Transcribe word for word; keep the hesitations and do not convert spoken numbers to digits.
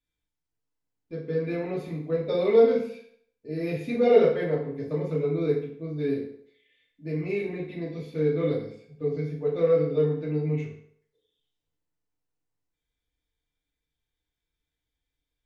Depende de unos cincuenta dólares. Eh, sí vale la pena porque estamos hablando de equipos de, de mil, mil quinientos eh, dólares. Entonces cincuenta dólares realmente no es mucho.